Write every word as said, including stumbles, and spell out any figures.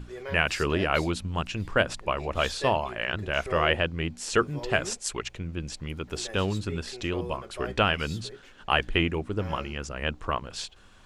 Naturally, I was much impressed by what I saw, and after I had made certain tests which convinced me that the stones in the steel box were diamonds, I paid over the money as I had promised.